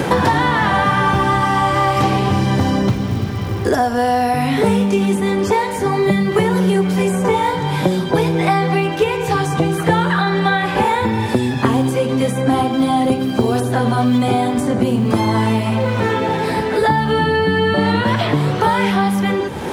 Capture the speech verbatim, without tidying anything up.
Lover. Ladies and gentlemen, will you please stand? With every guitar string scar on my hand, I take this magnetic force of a man to be mine.